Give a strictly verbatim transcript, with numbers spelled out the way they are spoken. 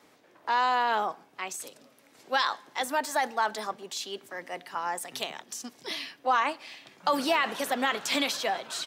Oh, I see. Well, as much as I'd love to help you cheat for a good cause, I can't. Why? Oh, yeah, because I'm not a tennis judge.